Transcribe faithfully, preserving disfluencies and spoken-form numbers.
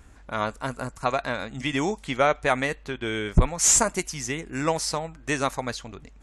un, un, un travail, un, une vidéo qui va permettre de vraiment synthétiser l'ensemble des informations données.